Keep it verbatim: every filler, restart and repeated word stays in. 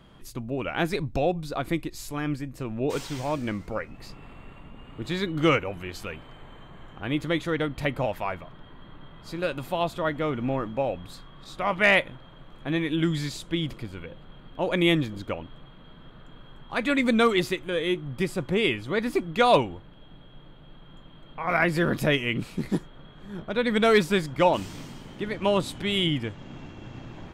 It's the water. As it bobs, I think it slams into the water too hard and then breaks. Which isn't good, obviously. I need to make sure I don't take off either. See, look, the faster I go, the more it bobs. Stop it! And then it loses speed because of it. Oh, and the engine's gone. I don't even notice it, it disappears. Where does it go? Oh, that is irritating. I don't even notice it's gone. Give it more speed.